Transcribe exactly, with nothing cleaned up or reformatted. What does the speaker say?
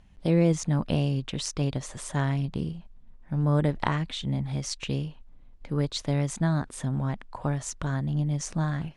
There is no age or state of society or mode of action in history to which there is not somewhat corresponding in his life.